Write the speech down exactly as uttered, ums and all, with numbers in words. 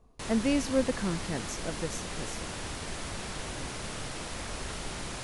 And these were the contents of this epistle.